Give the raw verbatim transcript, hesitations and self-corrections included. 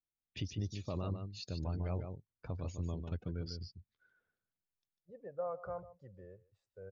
piknik falan işte mangal kafasında mı takılıyorsun? Gibi daha kamp gibi işte